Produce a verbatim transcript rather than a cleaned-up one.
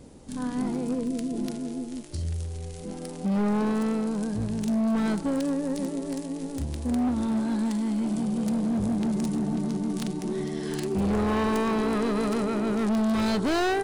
fight your mother mine, your mother